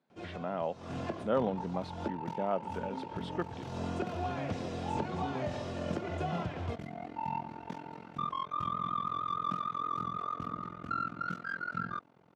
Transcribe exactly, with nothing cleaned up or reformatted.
Canal no longer must be regarded as prescriptive.